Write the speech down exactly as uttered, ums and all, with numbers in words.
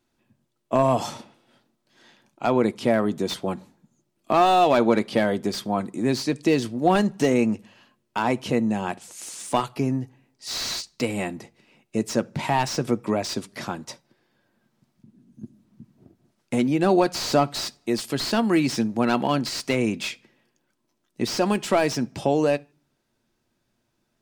Oh, I would have carried this one. Oh, I would have carried this one. This, if there's one thing I cannot fucking stand, it's a passive-aggressive cunt. And you know what sucks is for some reason when I'm on stage, if someone tries and pull that